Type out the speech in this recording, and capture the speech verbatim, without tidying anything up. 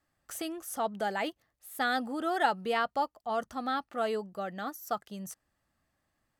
Boxing शब्दलाई साँघुरो र व्यापक अर्थमा प्रयोग गर्न सकिन्छ।